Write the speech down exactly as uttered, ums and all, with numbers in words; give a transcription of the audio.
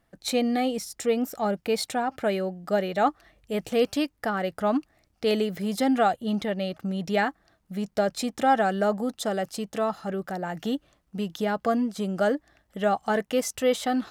Chennai strings orchestra प्रयोग गरेर athletic कार्यक्रम, टेलिभिजन र इन्टरनेट मिडिया, वृत्तचित्र र लघु चलचित्रहरूका लागि विज्ञापन जिङ्गल र अर्केस्ट्रेसन